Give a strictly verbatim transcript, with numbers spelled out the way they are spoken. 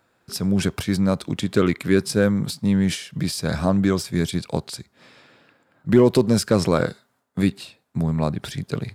se může přiznat učiteli k věcem, s nimiž by se hanbil svěřit otci. Bylo to dneska zlé, viď, můj mladý příteli.